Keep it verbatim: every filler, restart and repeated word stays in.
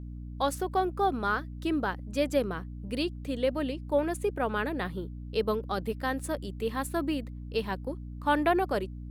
ଅଶୋକଙ୍କ ମାଆ କିମ୍ବା ଜେଜେମାଆ ଗ୍ରୀକ୍ ଥିଲେ ବୋଲି କୌଣସି ପ୍ରମାଣ ନାହିଁ ଏବଂ ଅଧିକାଂଶ ଇତିହାସବିଦ୍ ଏହାକୁ ଖଣ୍ଡନ କରି ।